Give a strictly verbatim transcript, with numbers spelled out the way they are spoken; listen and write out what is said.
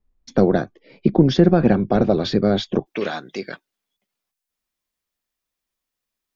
restaurat i conserva gran part de la seva estructura antiga.